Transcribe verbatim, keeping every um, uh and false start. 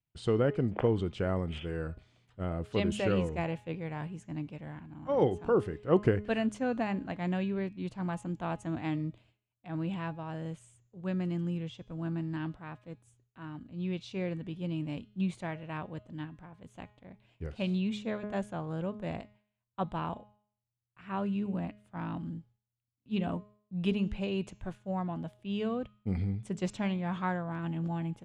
So that can pose a challenge there uh, for Jim the show. Jim said he's got it figured out. He's going to get her on. Oh, so. Perfect. Okay. But until then, like I know you were you're talking about some thoughts, and and, and we have all this women in leadership and women in nonprofits. Um, and you had shared in the beginning that you started out with the nonprofit sector. Yes. Can you share with us a little bit about how you went from, you know, getting paid to perform on the field mm-hmm. to just turning your heart around and wanting to